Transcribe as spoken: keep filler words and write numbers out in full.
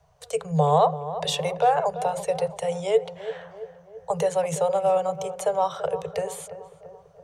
Mann beschrieben und das sehr detailliert. Und ich wollte sowieso noch Notizen machen über das,